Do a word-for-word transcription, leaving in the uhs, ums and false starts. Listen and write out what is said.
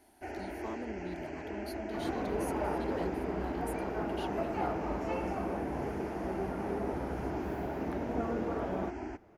Die Formen wie Ladungsunterschiede sind viel wertvoller als chaotische Verkehr.